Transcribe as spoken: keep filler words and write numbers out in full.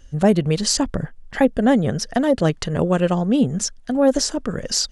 Invited me to supper, tripe and onions, and I'd like to know what it all means and where the supper is.